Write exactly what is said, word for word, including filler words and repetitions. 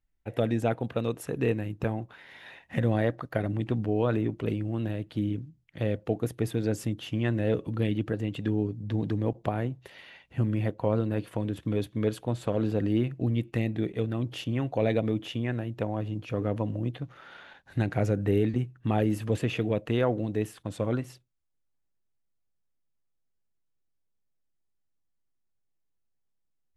atualizar comprando outro C D, né? Então, era uma época, cara, muito boa ali, o Play um, né? Que é, poucas pessoas assim tinham, né? Eu ganhei de presente do, do, do meu pai. Eu me recordo, né, que foi um dos meus primeiros consoles ali. O Nintendo eu não tinha, um colega meu tinha, né? Então a gente jogava muito na casa dele. Mas você chegou a ter algum desses consoles?